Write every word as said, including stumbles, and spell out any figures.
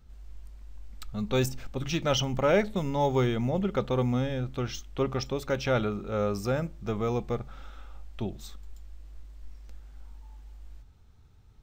То есть подключить к нашему проекту новый модуль, который мы только что скачали, Zend Developer Tools.